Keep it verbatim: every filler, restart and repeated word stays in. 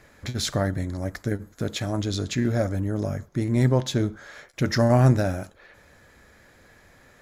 describing, like the, the challenges that you have in your life, being able to, to draw on that